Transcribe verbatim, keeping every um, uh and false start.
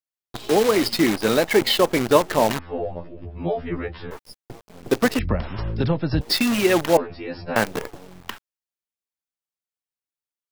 Always choose electric shopping dot com for Morphy Richards, the British brand that offers a two-year warranty as standard.